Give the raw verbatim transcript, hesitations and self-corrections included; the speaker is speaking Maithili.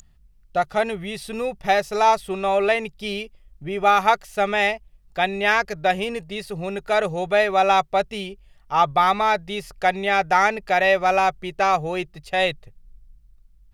तखन विष्णु फैसला सुनओलनि कि विवाहक समय कन्याक दहिन दिस हुनकर होबयवला पति आ बामा दिस कन्यादान करयवला पिता होइत छथि।